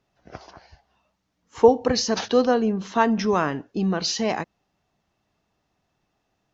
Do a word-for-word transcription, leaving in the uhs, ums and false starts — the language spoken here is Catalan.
Fou preceptor de l'Infant Joan i mercè a